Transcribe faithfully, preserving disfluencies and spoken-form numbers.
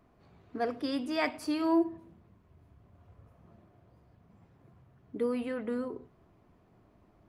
बल्कि जी अच्छी हूँ। Do you do